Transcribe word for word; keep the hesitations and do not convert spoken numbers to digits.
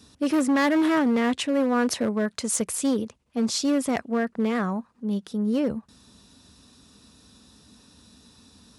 Because Madam How naturally wants her work to succeed, and she is at work now, making you.